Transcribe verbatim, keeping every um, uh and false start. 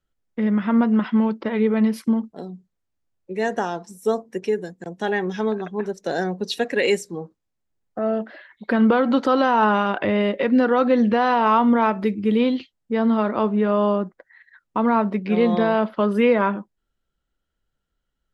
إيه، محمد محمود تقريبا اسمه. اه، جدع بالظبط كده، كان طالع محمد محمود افت... انا ما كنتش فاكره اسمه. اه، وكان برضو طالع إيه، ابن الراجل ده عمرو عبد الجليل، يا نهار ابيض. عمرو عبد الجليل اه، ده فظيع.